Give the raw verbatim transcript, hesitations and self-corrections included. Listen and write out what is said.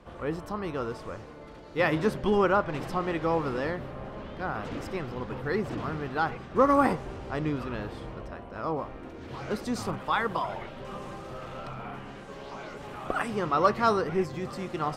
Or is it telling me to go this way? Yeah, he just blew it up and he's telling me to go over there. God, this game's a little bit crazy. Why am I gonna die? Run away! I knew he was gonna attack that. Oh well. Let's do some fireball. Bam! I like how the, his jutsu you can also